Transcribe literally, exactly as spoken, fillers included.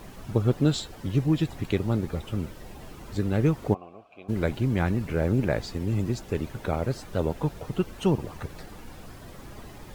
بہٕ ہیوٚتنس یہِ بوٗزِتھ فِکر منٛد گژھُن زِ نویو قونوٗنو کِنۍ لگہِ میانہِ ڈرایونگ لائسنہِ ہٕنٛدِس طریقہٕ کارس توقع کھۄتہٕ ژوٚر وقت۔